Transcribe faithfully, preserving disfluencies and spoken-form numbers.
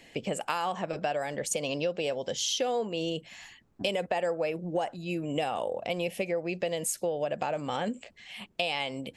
because I'll have a better understanding and you'll be able to show me in a better way what you know. And you figure we've been in school, what, about a month? And